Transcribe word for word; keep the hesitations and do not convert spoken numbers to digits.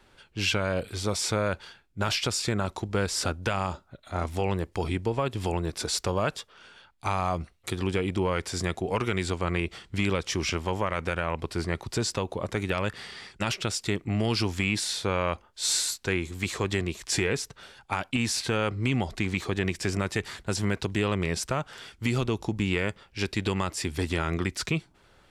že zase našťastie na Kube sa dá voľne pohybovať, voľne cestovať a keď ľudia idú aj cez nejakú organizovaný výlet, či už vo Varadere alebo cez nejakú cestovku a tak ďalej, našťastie môžu výjsť z tých vychodených ciest a ísť mimo tých vychodených ciest, na tie, nazvime to biele miesta. Výhodou Kuby je, že tí domáci vedia anglicky,